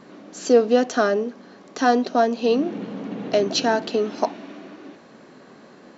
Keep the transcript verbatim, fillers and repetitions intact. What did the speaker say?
Sylvia Tan Tan Thuan Heng and Chia Keng Hock